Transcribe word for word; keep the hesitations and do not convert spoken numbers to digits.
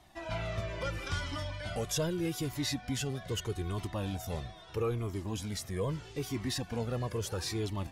Ο Τσάλι έχει αφήσει πίσω το σκοτεινό του παρελθόν. Πρώην οδηγός ληστειών, έχει μπει σε πρόγραμμα προστασίας μαρτύρων.